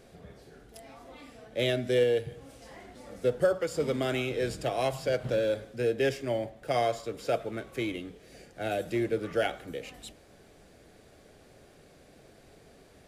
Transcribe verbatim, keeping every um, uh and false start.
And the the purpose of the money is to offset the, the additional cost of supplement feeding uh, due to the drought conditions.